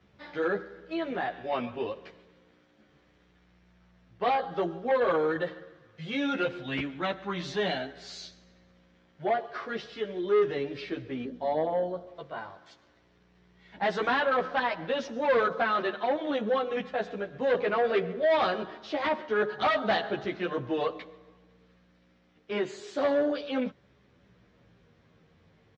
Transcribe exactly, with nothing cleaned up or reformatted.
in that one book. But the Word beautifully represents what Christian living should be all about. As a matter of fact, this Word found in only one New Testament book and only one chapter of that particular book is so important